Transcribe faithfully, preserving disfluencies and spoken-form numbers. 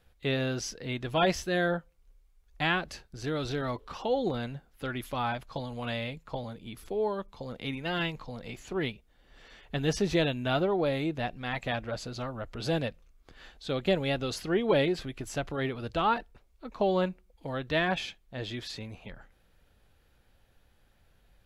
is a device there at zero zero colon thirty-five colon one A colon E four colon eighty-nine colon A three. And this is yet another way that M A C addresses are represented. So again, we had those three ways. We could separate it with a dot, a colon, or a dash, as you've seen here.